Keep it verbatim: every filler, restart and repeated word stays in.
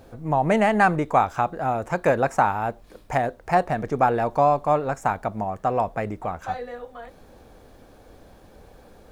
หมอไม่แนะนำดีกว่าครับถ้าเกิดรักษาแพทย์แผนปัจจุบันแล้วก็ก็รักษากับหมอตลอดไปดีกว่าครับ